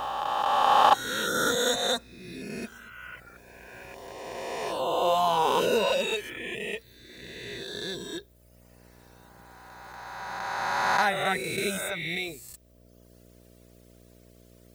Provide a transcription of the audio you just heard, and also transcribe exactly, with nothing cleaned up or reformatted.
I'd like a piece of me.